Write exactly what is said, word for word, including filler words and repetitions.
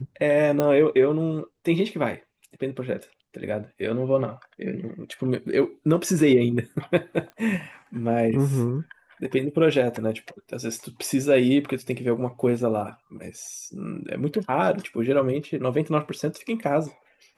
É, não, eu, eu não. Tem gente que vai, depende do projeto, tá ligado? Eu não vou, não. Eu, não- tipo, eu não precisei ainda, mas Uhum. depende do projeto, né? Tipo, às vezes tu precisa ir porque tu tem que ver alguma coisa lá, mas hum, é muito raro, tipo, geralmente noventa e nove por cento fica em casa.